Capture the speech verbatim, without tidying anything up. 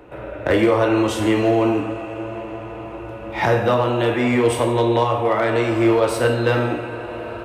أيها المسلمون، حذر النبي صلى الله عليه وسلم